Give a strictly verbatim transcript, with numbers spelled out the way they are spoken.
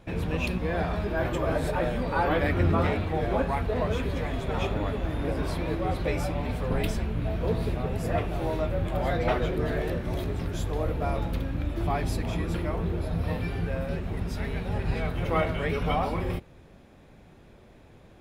Transmission? Yeah. Back in the day called the rock crushing transmission. Because it was basically for racing. It's like four eleven. It was restored about five, six years ago. And uh, it's a great car.